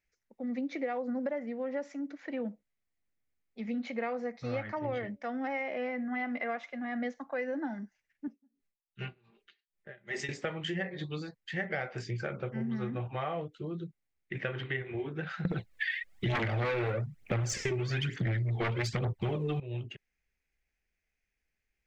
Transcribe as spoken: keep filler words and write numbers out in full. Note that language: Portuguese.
Com vinte graus no Brasil eu já sinto frio. E vinte graus aqui é Ah, calor. entendi. Então é, é- não é, a- eu acho que não é a mesma coisa, não. Uhum. É, mas eles estavam de, re- de blusa de regata, assim, sabe? Tava com blusa Uhum. normal, tudo. Ele tava de bermuda e ela tava sem blusa de frio, enquanto eles estavam todo mundo